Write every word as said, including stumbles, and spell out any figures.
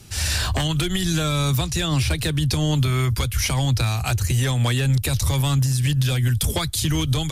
En deux mille vingt et un, chaque habitant de Poitou-Charentes a, a trié en moyenne quatre-vingt-dix-huit virgule trois kilos d'emballage.